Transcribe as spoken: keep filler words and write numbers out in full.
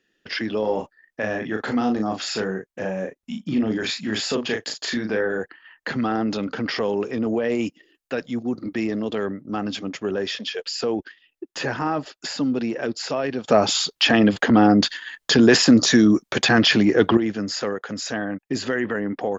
law, uh, your commanding officer, uh, you know, you're you're subject to their command and control in a way that you wouldn't be in other management relationships. So to have somebody outside of that chain of command to listen to potentially a grievance or a concern is very, very important.